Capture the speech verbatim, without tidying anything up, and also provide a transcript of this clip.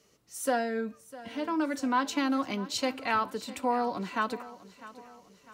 So head on over to my channel and check out the tutorial on how to